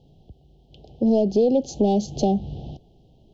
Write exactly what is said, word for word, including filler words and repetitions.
Владелец Настя.